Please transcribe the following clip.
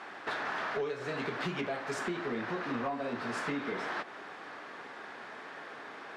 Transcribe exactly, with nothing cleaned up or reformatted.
Or as I said, you can piggyback the speaker in, putting run that into the speakers.